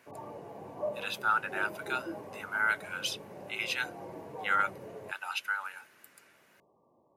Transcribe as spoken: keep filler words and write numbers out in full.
It is found in Africa, the Americas, Asia, Europe, and Australia.